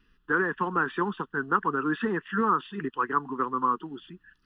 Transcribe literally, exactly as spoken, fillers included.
de l'information, certainement, puis on a réussi à influencer les programmes gouvernementaux aussi.